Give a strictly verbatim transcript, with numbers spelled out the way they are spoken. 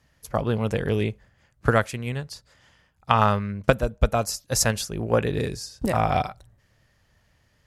It's probably one of the early production units. Um, but that but that's essentially what it is. Yeah. Uh,